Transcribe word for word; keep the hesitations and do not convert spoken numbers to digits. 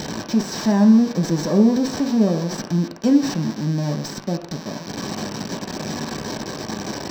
His family is as old as the hills and infinitely more respectable.